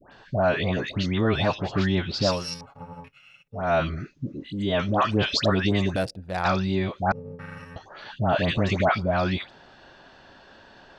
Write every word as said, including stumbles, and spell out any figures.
uh, and it can be really helpful for you as a seller. Um, yeah, not just sort of getting the best value uh, and think about value.